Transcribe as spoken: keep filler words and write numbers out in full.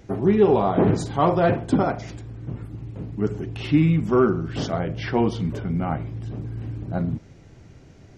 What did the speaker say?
realize how that touched with the key verse I had chosen tonight. And